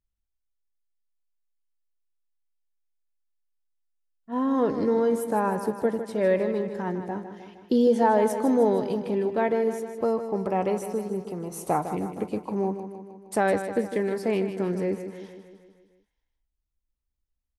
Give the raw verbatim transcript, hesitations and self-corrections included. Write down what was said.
Ah, no, está súper chévere, me encanta. ¿Y sabes cómo en qué lugares puedo comprar esto sin que me estafen? Porque como, sabes, pues yo no sé, entonces,